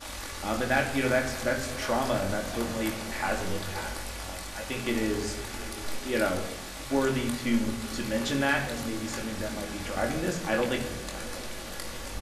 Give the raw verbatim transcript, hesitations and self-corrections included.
Um, and that, you know, that's that's trauma, and that certainly has an impact. Um, I think it is, you know, worthy to to mention that as maybe something that might be driving this. I don't think